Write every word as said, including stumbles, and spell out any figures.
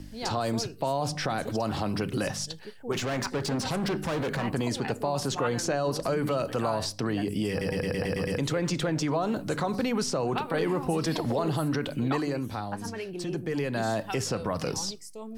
ja, Time's Fast Track one hundred list, which ranks Britain's one hundred private companies with the fastest growing sales over the last three years. In twenty twenty-one, the company was sold for a reported one hundred million pounds to the billionaire Issa Brothers.